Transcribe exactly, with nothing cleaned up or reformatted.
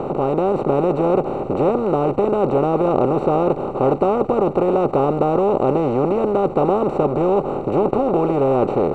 Finance manager જેમ નાલ્ટેના જણાવ્યા અનુસાર હડતાળ પર ઉતરેલા કામદારો અને યુનિયનના તમામ સભ્યો જૂઠું બોલી રહ્યા છે.